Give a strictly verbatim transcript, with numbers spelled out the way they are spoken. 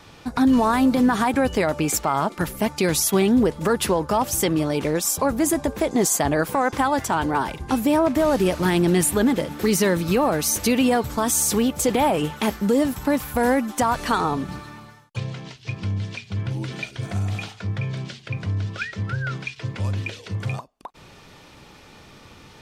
Unwind in the Hydrotherapy Spa, perfect your swing with virtual golf simulators, or visit the fitness center for a Peloton ride. Availability at Langham is limited. Reserve your Studio Plus suite today at live preferred dot com.